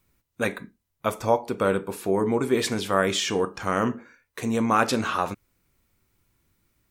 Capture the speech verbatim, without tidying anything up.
like I've talked about it before, motivation is very short term. Can you imagine having